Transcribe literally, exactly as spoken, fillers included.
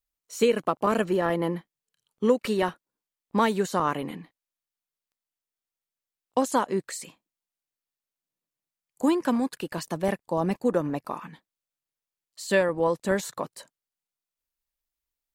Sirpa Parviainen, lukija Maiju Saarinen. Osa yksi. Kuinka mutkikasta verkkoa me kudommekaan? Sir Walter Scott.